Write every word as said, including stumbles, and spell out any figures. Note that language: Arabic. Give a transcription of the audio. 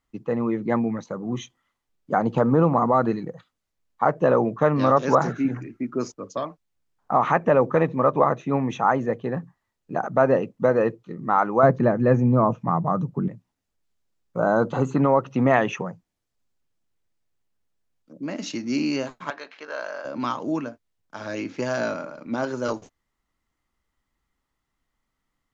التاني وقف جنبه ما سابوش، يعني كملوا مع بعض للاخر. حتى لو كان يعني مرات تحس واحد في فيهم في قصه، صح؟ اه حتى لو كانت مرات واحد فيهم مش عايزه كده، لا بدات بدات مع الوقت، لا لازم نقف مع بعض كلنا، فتحس ان هو اجتماعي شويه. ماشي، دي حاجه كده معقوله، هي فيها مغزى